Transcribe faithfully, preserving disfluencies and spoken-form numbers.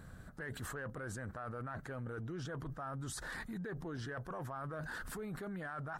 P E C foi apresentada na Câmara dos Deputados e, depois de aprovada, foi encaminhada